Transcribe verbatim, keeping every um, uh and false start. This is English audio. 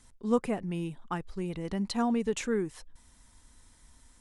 "Look at me," I pleaded, "and tell me the truth."